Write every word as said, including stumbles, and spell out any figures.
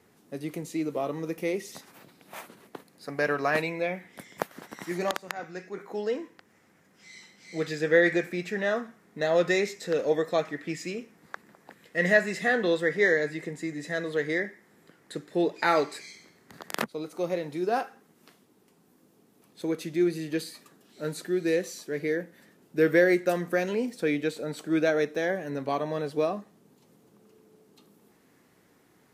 As you can see, the bottom of the case, some better lining there. You can also have liquid cooling, which is a very good feature now nowadays to overclock your P C. And it has these handles right here, as you can see, these handles right here to pull out. So let's go ahead and do that. So what you do is you just unscrew this right here. They're very thumb friendly, so you just unscrew that right there and the bottom one as well.